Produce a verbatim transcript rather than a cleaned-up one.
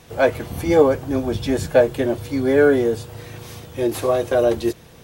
I could feel it, and it was just like in a few areas, and so I thought I'd just